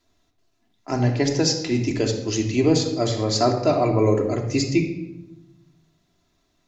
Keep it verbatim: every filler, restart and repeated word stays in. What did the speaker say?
En aquestes crítiques positives es ressalta el valor artístic